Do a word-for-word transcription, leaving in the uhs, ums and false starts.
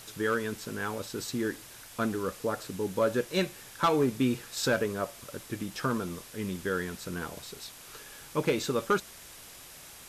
variance analysis here under a flexible budget, and how we'd be setting up uh, to determine any variance analysis. Okay, so the first